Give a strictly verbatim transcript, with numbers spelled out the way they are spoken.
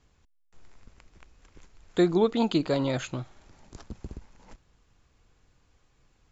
ты глупенький конечно